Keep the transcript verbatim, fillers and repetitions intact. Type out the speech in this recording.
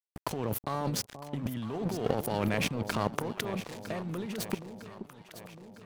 coat of arms, the logo of our national car Proton, and Malaysia's